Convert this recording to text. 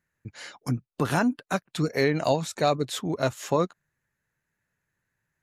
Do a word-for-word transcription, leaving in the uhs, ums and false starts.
und brandaktuellen Ausgabe zu Erfolg